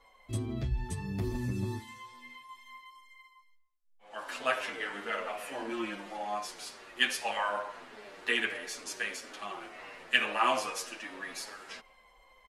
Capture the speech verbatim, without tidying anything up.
Our collection here, we've got about four million WASPs. It's our database in space and time. It allows us to do research.